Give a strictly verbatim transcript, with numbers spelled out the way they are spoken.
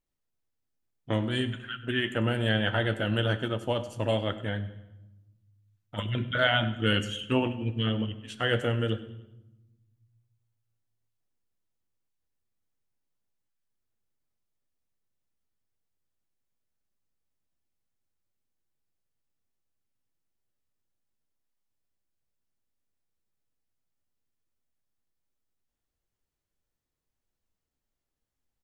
طب ايه بتحب ايه كمان يعني حاجة تعملها كده في وقت فراغك يعني، او انت قاعد في الشغل ما ما فيش حاجة تعملها؟